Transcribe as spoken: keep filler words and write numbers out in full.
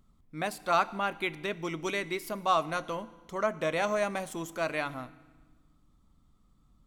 ਮੈਂ stock market ਦੇ ਬੁਲਬੁਲੇ ਦੀ ਸੰਭਾਵਨਾ ਤੋਂ ਥੋੜ੍ਹਾ ਡਰਿਆ ਹੋਇਆ ਮਹਿਸੂਸ ਕਰ ਰਿਹਾ ਹਾਂ।